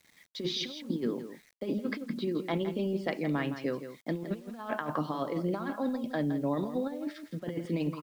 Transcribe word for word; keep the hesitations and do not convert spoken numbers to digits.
to show you that you can do anything you set your mind to. And living without alcohol is not only a normal life, but it's an incredible